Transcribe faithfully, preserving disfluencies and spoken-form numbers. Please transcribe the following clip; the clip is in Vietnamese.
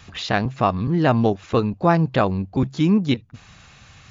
Sản phẩm là một phần quan trọng của chiến dịch.